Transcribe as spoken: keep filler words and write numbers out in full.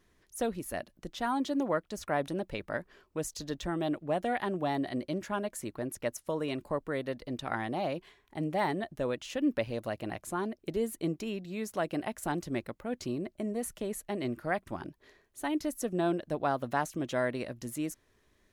So, he said, the challenge in the work described in the paper was to determine whether and when an intronic sequence gets fully incorporated into R N A, and then, though it shouldn't behave like an exon, it is indeed used like an exon to make a protein, in this case an incorrect one. Scientists have known that while the vast majority of disease